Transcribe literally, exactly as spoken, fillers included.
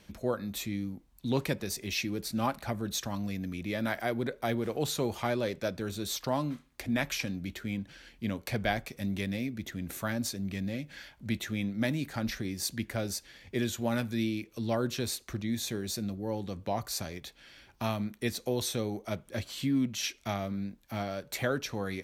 important to look at this issue. It's not covered strongly in the media. And I, I would I would also highlight that there's a strong connection between, you know, Quebec and Guinea, between France and Guinea, between many countries, because it is one of the largest producers in the world of bauxite. Um, it's also a, a huge um, uh, territory